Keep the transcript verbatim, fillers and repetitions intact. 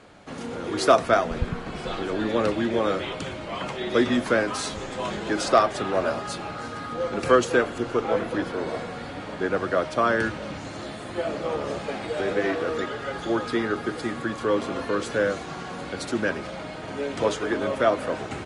Uh, we stop fouling. You know, we want to we want to play defense, get stops and run outs. In the first half, they put one free throw line. They never got tired. Uh, they made, I think, fourteen or fifteen free throws in the first half. That's too many. Plus, we're getting in foul trouble.